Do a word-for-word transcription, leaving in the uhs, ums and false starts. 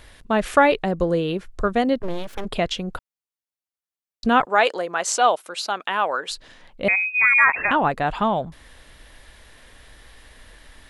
My fright, I believe, prevented me from catching not rightly myself for some hours, and now I got home.